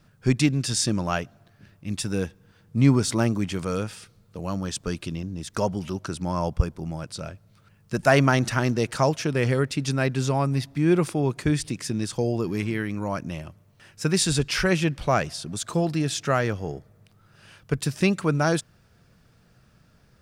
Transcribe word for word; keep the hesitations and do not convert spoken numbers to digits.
who didn't assimilate into the newest language of earth, the one we're speaking in, this gobbledygook, as my old people might say, that they maintained their culture, their heritage, and they designed this beautiful acoustics in this hall that we're hearing right now. So this is a treasured place. It was called the Australia Hall. But to think when those